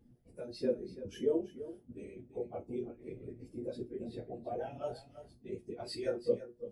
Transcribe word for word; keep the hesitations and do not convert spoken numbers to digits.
instancia de discusión, de compartir eh, distintas experiencias comparadas, este, aciertos